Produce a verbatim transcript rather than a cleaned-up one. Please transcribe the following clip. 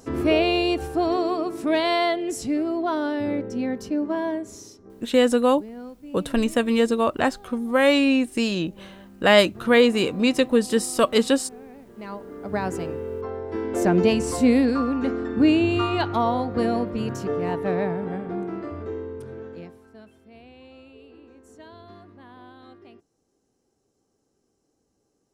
Faithful friends who are dear to us. Six years ago or twenty-seven years ago, that's crazy. Like crazy. Music was just so, it's just now arousing. Someday soon we all will be together. If the fates allow.